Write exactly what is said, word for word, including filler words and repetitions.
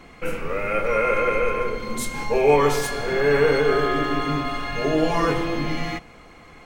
France or Spain or